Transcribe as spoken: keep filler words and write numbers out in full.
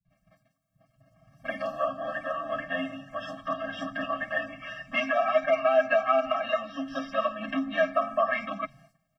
Tidak akan ada anak yang sukses dalam hidupnya tanpa ridho